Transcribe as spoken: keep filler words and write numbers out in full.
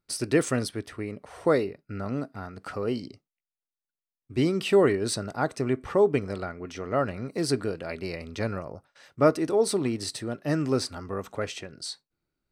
It's the difference between 会, 能, and 可以. Being curious and actively probing the language you're learning is a good idea in general, but it also leads to an endless number of questions.